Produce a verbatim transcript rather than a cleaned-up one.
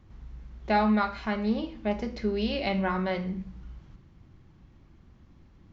Dal Makhani Ratatouille and Ramen